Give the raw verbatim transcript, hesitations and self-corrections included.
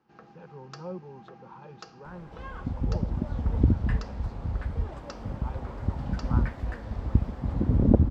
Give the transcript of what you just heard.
Several nobles of the highest rank